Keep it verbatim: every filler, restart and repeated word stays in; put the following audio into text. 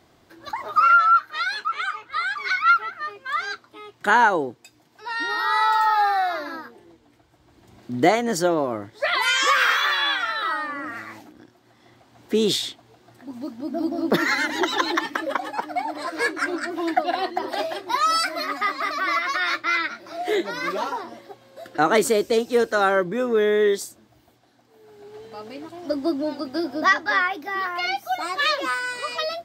Cow. Dinosaur. Fish. Okay, say thank you to our viewers. Bye-bye guys. Bye guys.